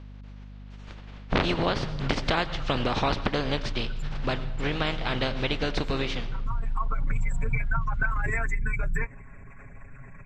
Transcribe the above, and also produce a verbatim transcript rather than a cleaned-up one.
He was discharged from the hospital next day, but remained under medical supervision.